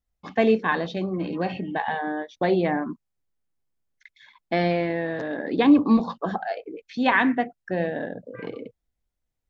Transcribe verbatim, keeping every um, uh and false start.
مختلف علشان الواحد بقى شويه آه، يعني مخ... في عندك آه،